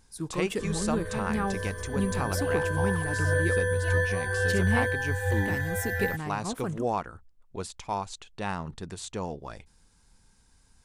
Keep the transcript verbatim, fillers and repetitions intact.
Dù câu chuyện mỗi người khác nhau, nhưng cảm xúc của chúng mình là đồng điệu. Trên hết, tất cả những sự kiện này góp phần was tossed down to the stowaway.